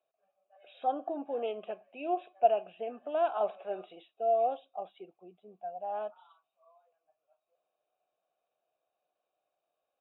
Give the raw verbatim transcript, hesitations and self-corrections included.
Són components actius, per exemple, els transistors, els circuits integrats.